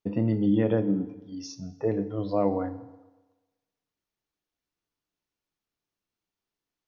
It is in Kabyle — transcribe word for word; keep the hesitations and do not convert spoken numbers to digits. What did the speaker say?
Tin yemgaraden deg yisental n uẓawan.